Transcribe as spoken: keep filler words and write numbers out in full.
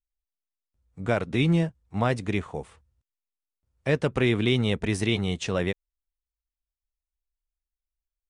Гордыня – мать грехов. Это проявление презрения человека